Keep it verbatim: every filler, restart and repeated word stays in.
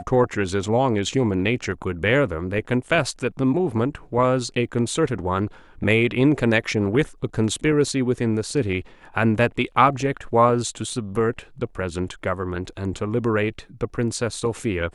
tortures as long as human nature could bear them, they confessed that the movement was a concerted one, made in connection with a conspiracy within the city, and that the object was to subvert the present government and to liberate the Princess Sophia